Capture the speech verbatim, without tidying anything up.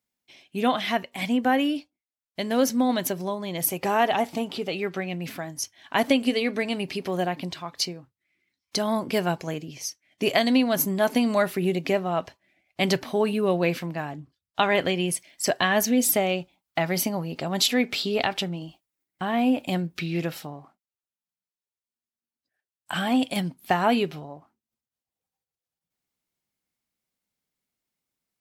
you don't have anybody in those moments of loneliness, say, God, I thank you that you're bringing me friends. I thank you that you're bringing me people that I can talk to. Don't give up, ladies. The enemy wants nothing more for you to give up and to pull you away from God. All right, ladies. So as we say every single week, I want you to repeat after me. I am beautiful. I am valuable.